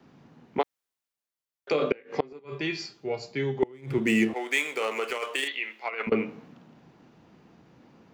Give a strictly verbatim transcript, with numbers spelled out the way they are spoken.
thought that Conservatives was still going to be holding the majority in Parliament.